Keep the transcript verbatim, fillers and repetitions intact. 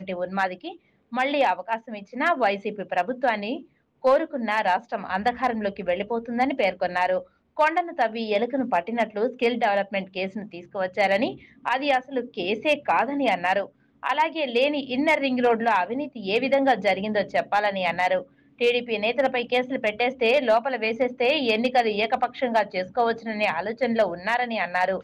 ఉన్మాదికి మళ్లీ అవకాశం ఇచ్చిన వైసీపీ ప్రభుత్వాన్ని కోరుకున్న రాష్ట్రం అంధకారంలోకి వెళ్లిపోతుందని పేర్కొన్నారు. కొండను తవ్వి ఎలుకను పట్టినట్లు స్కిల్ డెవలప్మెంట్ కేసును తీసుకువచ్చారని అది అసలు కేసే కాదని అన్నారు. అలాగే లేని ఇన్నర్ రింగ్ రోడ్ లో అవినీతి ఏ విధంగా జరిగిందో చెప్పాలని అన్నారు. టీడీపీ నేతలపై కేసులు పెట్టేస్తే లోపల వేసేస్తే ఎన్నికలు ఏకపక్షంగా చేసుకోవచ్చుననే ఆలోచనలో ఉన్నారని అన్నారు.